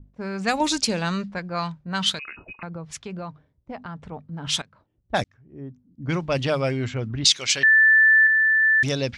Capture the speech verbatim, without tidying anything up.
założycielem tego naszego chicagowskiego teatru naszego. Tak, grupa działa już od blisko sześciu lat. Wiele